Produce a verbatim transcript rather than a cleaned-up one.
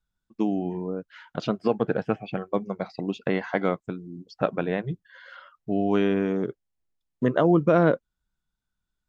برضه عشان تظبط الأساس عشان المبنى ما يحصلوش أي حاجة في المستقبل يعني. ومن أول بقى